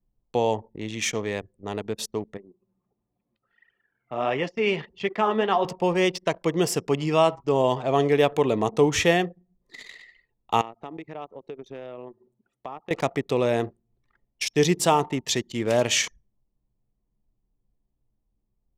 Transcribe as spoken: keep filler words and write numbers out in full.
po Ježíšově na nebe vstoupení. A jestli čekáme na odpověď, tak pojďme se podívat do Evangelia podle Matouše. A tam bych rád otevřel v páté kapitole čtyřicátý třetí verš.